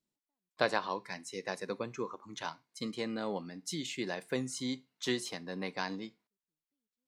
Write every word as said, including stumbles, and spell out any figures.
大家好，感谢大家的关注和捧场。今天呢，我们继续来分析之前的那个案例。